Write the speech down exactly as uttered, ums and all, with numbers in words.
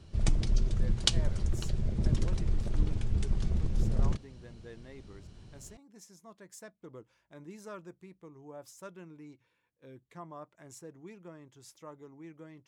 their parents and what it is doing to the people surrounding them, their neighbors, and saying this is not acceptable. And these are the people who have suddenly uh, come up and said, we're going to struggle, we're going